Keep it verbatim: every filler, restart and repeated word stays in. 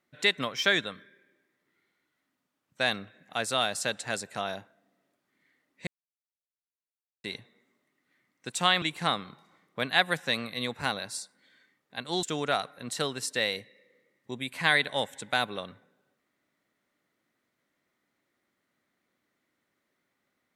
did not show them. Then Isaiah said to Hezekiah, "The time will come when everything in your palace and all stored up until this day will be carried off to Babylon.